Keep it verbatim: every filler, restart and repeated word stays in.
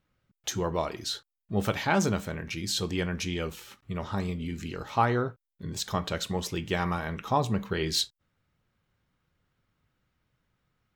to our bodies. Well, if it has enough energy, so the energy of, you know, high-end U V or higher, in this context mostly gamma and cosmic rays,